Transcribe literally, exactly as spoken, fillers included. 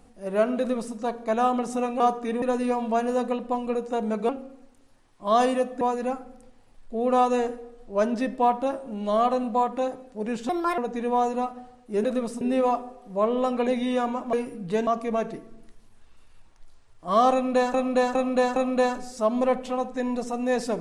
രണ്ട് ദിവസത്തെ കലാമത്സരങ്ങൾ തിരുവിലധികം വനിതകൾ പങ്കെടുത്ത മെഗൾ ആയിരത്തി പാതിര കൂടാതെ വഞ്ചിപ്പാട്ട്, നാടൻ പാട്ട്, പുരുഷന്മാരുടെ തിരുവാതിര എന്നീ ദിവസം എന്നിവ വള്ളം കളികീയമായി ജനമാക്കി മാറ്റി. ആറിന്റെ സംരക്ഷണത്തിന്റെ സന്ദേശം